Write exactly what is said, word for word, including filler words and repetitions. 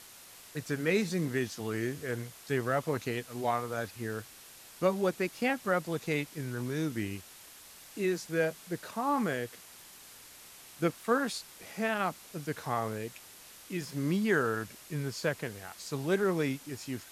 It's amazing visually, and they replicate a lot of that here. But what they can't replicate in the movie is that the comic, the first half of the comic is mirrored in the second half. So literally, if you